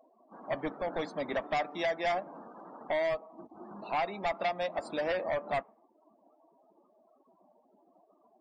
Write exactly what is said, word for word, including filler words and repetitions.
अभियुक्तों को इसमें गिरफ्तार किया गया है और भारी मात्रा में असलहे और